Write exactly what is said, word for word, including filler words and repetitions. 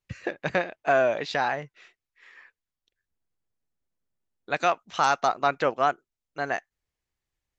เออใช่แล้วก็พาตอนตอนจบก็นั่นแหละ